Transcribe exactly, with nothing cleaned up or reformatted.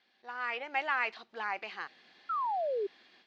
ไลน์ได้ไหม ไลน์ ท็อป ไลน์ไปหา